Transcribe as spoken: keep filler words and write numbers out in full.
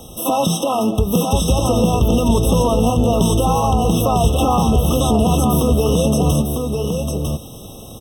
Touchdown, bewegt Städte, nervende Motoren, Hände im Stau. Ich fahre kaum mit frischen Herzen für Geräte.